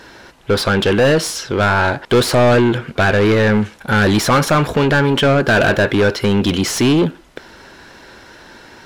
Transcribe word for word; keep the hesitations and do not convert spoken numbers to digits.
لس آنجلس و دو سال برای لیسانسم خوندم اینجا در ادبیات انگلیسی.